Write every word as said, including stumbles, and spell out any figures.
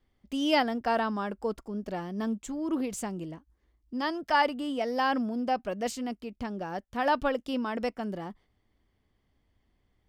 Tea ಅಲಂಕಾರ ಮಾಡ್ಕೋತ್ ಕುಂತ್ರ ನಂಗ್ ಚೂರೂ ಹಿಡ್ಸಂಗಿಲ್ಲಾ, ನನ್ ಕಾರಿಗಿ ಯಲ್ಲಾರ್ ಮುಂದ ಪ್ರದರ್ಶನಕ್ಕಿಟ್ಹಂಗ ಥಳಥಳ್ಕಿ ಮಾಡ್ಬೇಕಂದ್ರ.